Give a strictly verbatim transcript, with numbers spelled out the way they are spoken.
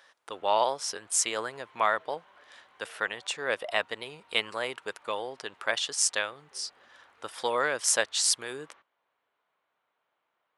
the walls and ceiling of marble, the furniture of ebony inlaid with gold and precious stones, the floor of such smooth